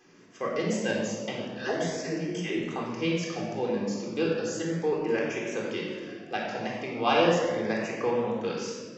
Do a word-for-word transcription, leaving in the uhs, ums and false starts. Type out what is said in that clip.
For instance, an electricity kit contains components to build a simple electric circuit, like connecting wires and electrical motors.